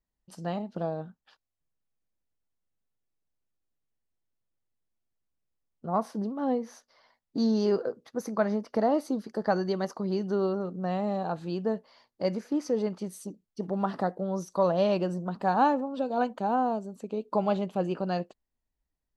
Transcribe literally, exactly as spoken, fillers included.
né, pra Nossa, demais. E, tipo assim, quando a gente cresce e fica cada dia mais corrido, né, a vida, é difícil a gente se tipo, marcar com os colegas e marcar: "Ai, vamos jogar lá em casa", não sei o quê, como a gente fazia quando era